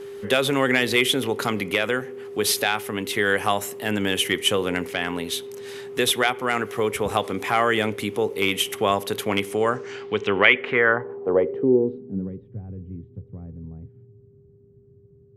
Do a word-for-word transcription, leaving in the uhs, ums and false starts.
A dozen organizations will come together with staff from Interior Health and the Ministry of Children and Families. This wraparound approach will help empower young people aged twelve to twenty-four with the right care, the right tools, and the right strategies to thrive in life.